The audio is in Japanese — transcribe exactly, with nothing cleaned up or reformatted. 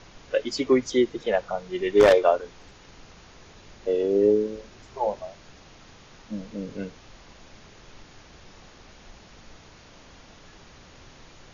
一期一会的な感じで出会いがあるんです。へえ、そうなん。うんうんうん。